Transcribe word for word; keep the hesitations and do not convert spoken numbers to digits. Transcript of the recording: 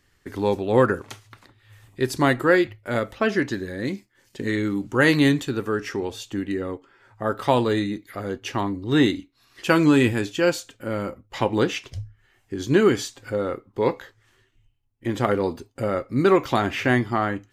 the global order. It's my great uh, pleasure today to bring into the virtual studio our colleague uh, Chung Lee. Chung Lee has just uh, published his newest uh, book entitled uh, Middle Class Shanghai,